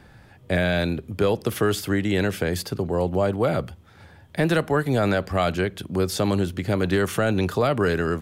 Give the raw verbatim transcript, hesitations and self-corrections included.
and built the first three D interface to the World Wide Web. Ended up working on that project with someone who's become a dear friend and collaborator